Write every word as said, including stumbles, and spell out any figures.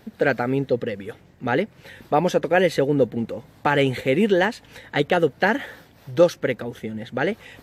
tratamiento previo, ¿vale? Vamos a tocar el segundo punto. Para ingerirlas hay que adoptar dos precauciones, ¿vale?